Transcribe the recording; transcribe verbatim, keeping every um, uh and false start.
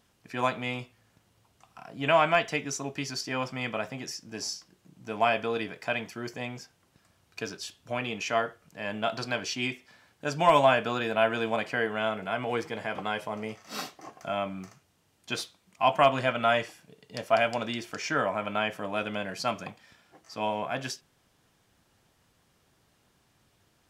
If you're like me, you know, I might take this little piece of steel with me, but I think it's this the liability of it cutting through things because it's pointy and sharp and not, doesn't have a sheath. That's more of a liability than I really want to carry around, and I'm always going to have a knife on me. Um, just, I'll probably have a knife. If I have one of these, for sure, I'll have a knife or a Leatherman or something. So I just...